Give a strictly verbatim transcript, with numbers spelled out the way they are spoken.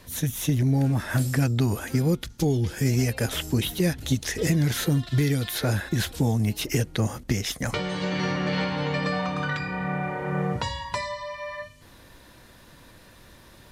В тридцать седьмом году. И вот полвека спустя Кит Эмерсон берется исполнить эту песню.